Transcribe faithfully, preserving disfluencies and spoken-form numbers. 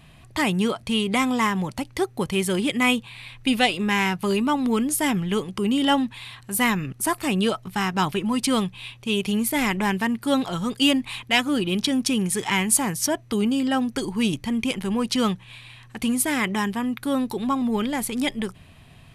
Thải nhựa thì đang là một thách thức của thế giới hiện nay. Vì vậy mà với mong muốn giảm lượng túi ni lông, giảm rác thải nhựa và bảo vệ môi trường, thì thính giả Đoàn Văn Cương ở Hưng Yên đã gửi đến chương trình dự án sản xuất túi ni lông tự hủy thân thiện với môi trường. Thính giả Đoàn Văn Cương cũng mong muốn là sẽ nhận được